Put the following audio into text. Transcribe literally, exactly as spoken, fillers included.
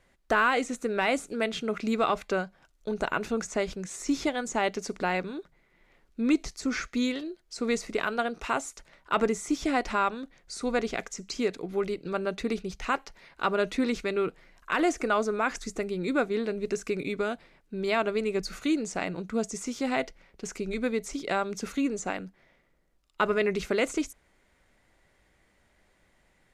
Da ist es den meisten Menschen noch lieber, auf der unter Anführungszeichen sicheren Seite zu bleiben, mitzuspielen, so wie es für die anderen passt, aber die Sicherheit haben, so werde ich akzeptiert, obwohl die man natürlich nicht hat, aber natürlich, wenn du alles genauso machst, wie es dein Gegenüber will, dann wird das Gegenüber mehr oder weniger zufrieden sein und du hast die Sicherheit, das Gegenüber wird sich, ähm, zufrieden sein. Aber wenn du dich verletzlich